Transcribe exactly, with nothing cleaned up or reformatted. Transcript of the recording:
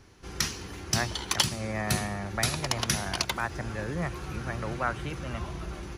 Đây, cặp này bán cho anh em là ba trăm rưỡi nha, chuyển khoản đủ bao ship đây nè.